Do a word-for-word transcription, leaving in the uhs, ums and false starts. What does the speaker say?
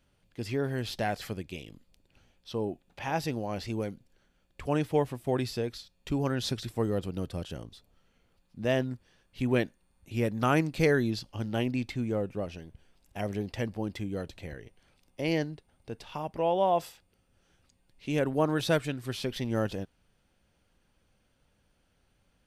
because here are his stats for the game. So passing-wise, he went twenty-four for forty-six, two hundred sixty-four yards with no touchdowns. Then he went, he had nine carries on ninety-two yards rushing, averaging ten point two yards a carry. And to top it all off, he had one reception for sixteen yards and